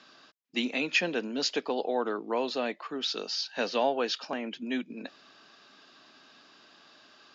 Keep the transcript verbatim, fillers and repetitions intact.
The ancient and mystical order Rosicrucis has always claimed Newton